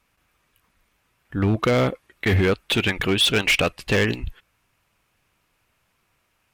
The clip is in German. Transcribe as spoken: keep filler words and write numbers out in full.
Luga gehört zu den größeren Stadtteilen